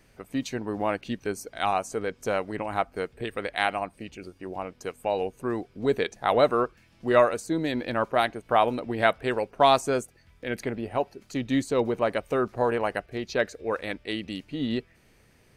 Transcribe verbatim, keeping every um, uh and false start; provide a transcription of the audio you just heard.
a feature, and we want to keep this uh, so that uh, we don't have to pay for the add-on features if you wanted to follow through with it. However, we are assuming in our practice problem that we have payroll processed, and it's going to be helped to do so with like a third party like a Paychex or an A D P.